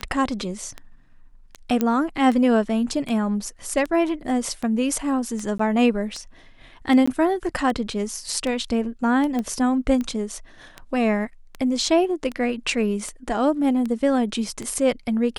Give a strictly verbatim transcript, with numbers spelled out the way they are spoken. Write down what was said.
Cottages. A long avenue of ancient elms separated us from these houses of our neighbors, and in front of the cottages stretched a line of stone benches where, in the shade of the great trees, the old men of the village used to sit and recount